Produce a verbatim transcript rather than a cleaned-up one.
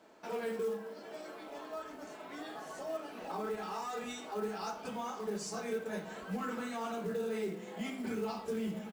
அவருடைய ஆவி, அவருடைய ஆத்மா, அவருடைய சரீரத்தை முழுமையான விடுதலை இன்று ராத்திரி